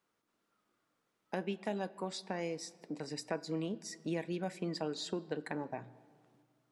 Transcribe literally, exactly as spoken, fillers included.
Habita la costa est dels Estats Units i arriba fins al sud del Canadà.